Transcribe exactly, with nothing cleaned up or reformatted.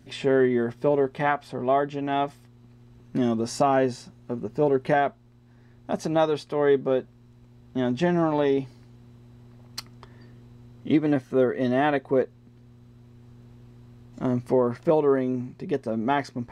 Make sure your filter caps are large enough. You know, the size of the filter cap, that's another story, but you know, generally, even if they're inadequate um, for filtering to get the maximum